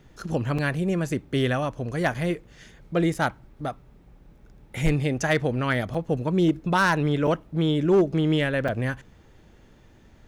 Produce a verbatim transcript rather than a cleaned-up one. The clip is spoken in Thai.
คือผมทำงานที่นี่มาสิบปีแล้วอ่ะผมก็อยากให้บริษัทแบบเห็นเห็นใจผมหน่อยอ่ะเพราะผมก็มีบ้านมีรถมีลูกมีเมียอะไรแบบเนี้ย